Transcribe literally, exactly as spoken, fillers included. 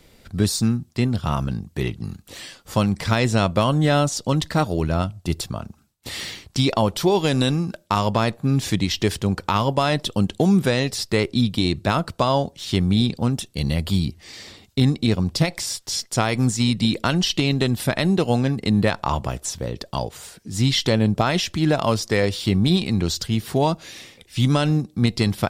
müssen den Rahmen bilden. Von Kaisa Börnjas und Carola Dittmann. Die Autorinnen arbeiten für die Stiftung Arbeit und Umwelt der I G Bergbau, Chemie und Energie. In ihrem Text zeigen sie die anstehenden Veränderungen in der Arbeitswelt auf. Sie stellen Beispiele aus der Chemieindustrie vor, wie man mit den Veränderungen